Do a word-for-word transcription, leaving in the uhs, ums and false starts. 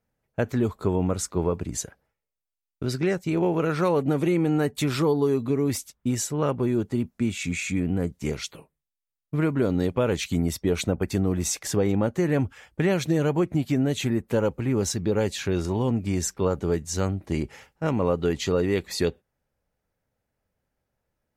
от легкого морского бриза. Взгляд его выражал одновременно тяжелую грусть и слабую трепещущую надежду. Влюбленные парочки неспешно потянулись к своим отелям, пляжные работники начали торопливо собирать шезлонги и складывать зонты, а молодой человек все